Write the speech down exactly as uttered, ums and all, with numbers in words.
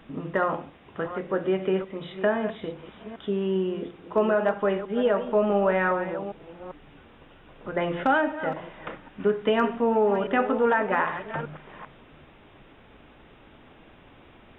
Então, você poder ter esse instante que, como é o da poesia, ou como é o, o da infância, do tempo, o tempo do lagarto.